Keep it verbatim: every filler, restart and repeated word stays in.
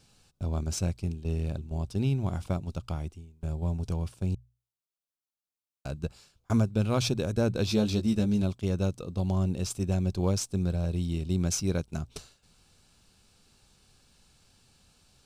ومساكن للمواطنين وإعفاء متقاعدين ومتوفين. محمد بن راشد: إعداد أجيال جديدة من القيادات، ضمان استدامة واستمرارية لمسيرتنا.